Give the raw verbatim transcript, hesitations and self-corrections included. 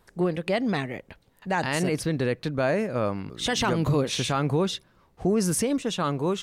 going to get married. That's and it. It's been directed by um, Shashank Ghosh. Shashank Ghosh, who is the same Shashank Ghosh